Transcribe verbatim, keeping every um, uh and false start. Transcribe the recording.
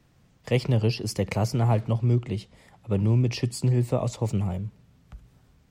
Rechnerisch ist der Klassenerhalt noch möglich, aber nur mit Schützenhilfe aus Hoffenheim.